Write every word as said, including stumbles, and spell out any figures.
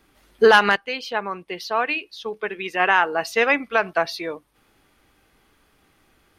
La mateixa Montessori supervisarà la seva implantació.